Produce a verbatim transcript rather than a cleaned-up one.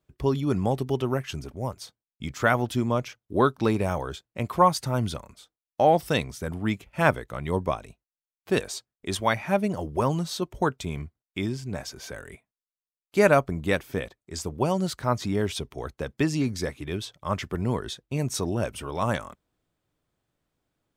pull you in multiple directions at once. You travel too much, work late hours, and cross time zones, all things that wreak havoc on your body. This is why having a wellness support team is necessary. Get Up and Get Fit is the wellness concierge support that busy executives, entrepreneurs, and celebs rely on.